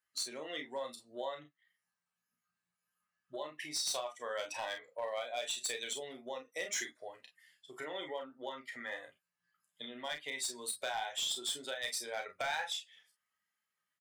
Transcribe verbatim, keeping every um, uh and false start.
So it only runs one one piece of software at a time, or I, I should say there's only one entry point, so it can only run one command. And in my case, it was bash. So as soon as I exited out of bash,